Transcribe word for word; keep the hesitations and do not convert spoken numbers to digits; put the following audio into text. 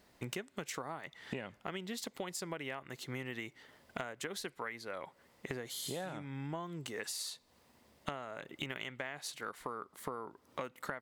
and give them a try. Yeah. I mean, just to point somebody out in the community, uh, Joseph Brazo is a yeah. humongous, uh, you know, ambassador for, for a craft